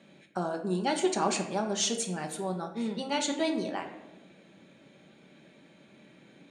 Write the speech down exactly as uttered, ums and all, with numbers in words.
呃，你应该去找什么样的事情来做呢？嗯，应该是对你来